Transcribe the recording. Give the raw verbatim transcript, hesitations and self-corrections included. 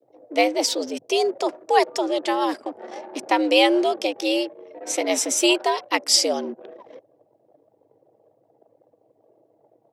desde sus distintos puestos de trabajo, están viendo que aquí se necesita acción.